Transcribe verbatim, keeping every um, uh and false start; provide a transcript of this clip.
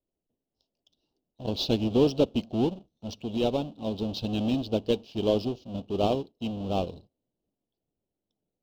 Els seguidors d'Epicur estudiaven els ensenyaments d'aquest filòsof natural i moral.